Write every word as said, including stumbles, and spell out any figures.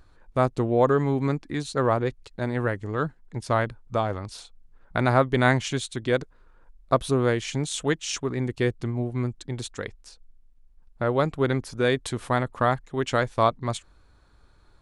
that the water movement is erratic and irregular inside the islands, and I have been anxious to get observations which will indicate the movement in the strait. I went with him today to find a crack which I thought must